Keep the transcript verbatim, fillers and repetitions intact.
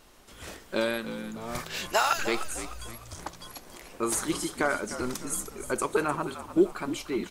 Äh, na, rechts. Das ist richtig geil. Also dann ist, als ob deine Hand hochkant steht.